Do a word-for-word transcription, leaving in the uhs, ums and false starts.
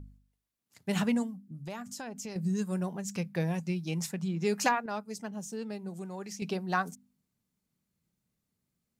Men har vi nogle værktøjer til at vide, hvornår man skal gøre det, Jens? Fordi det er jo klart nok, hvis man har siddet med Novo Nordisk igennem lang tid,